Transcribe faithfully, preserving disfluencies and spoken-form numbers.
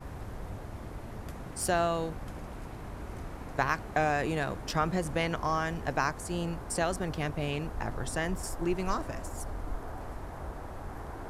So back, uh, you know, Trump has been on a vaccine salesman campaign ever since leaving office.